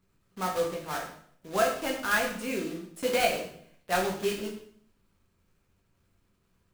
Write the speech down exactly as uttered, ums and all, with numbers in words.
my broken heart? What can I do today that will get me